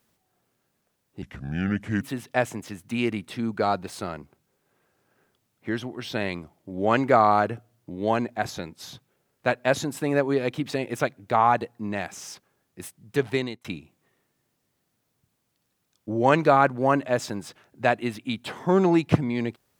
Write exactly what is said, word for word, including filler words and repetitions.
He communicates his essence, his deity to God the Son. Here's what we're saying. One God, one essence. That essence thing that we I keep saying, it's like godness. It's divinity. One God, one essence that is eternally communicated